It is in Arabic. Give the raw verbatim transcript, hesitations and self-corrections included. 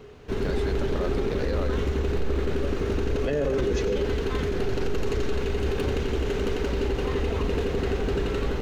عشان تقرأتك أي راجل ما يروي شيء